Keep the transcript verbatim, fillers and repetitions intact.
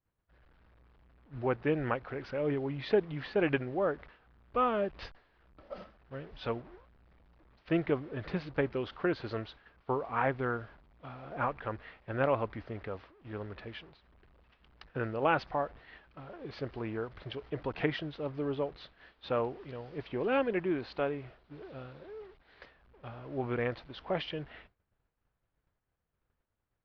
what then might critics say? Oh yeah, well you said you said it didn't work, but right. So think of anticipate those criticisms for either uh, outcome, and that'll help you think of your limitations. And then the last part uh, is simply your potential implications of the results. So you know, if you allow me to do this study, uh, uh, we'll be able to answer this question.